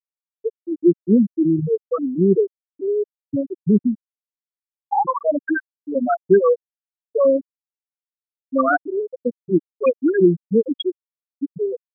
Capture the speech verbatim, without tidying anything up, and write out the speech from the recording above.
So, you know, I can look at the people, but really, really, just,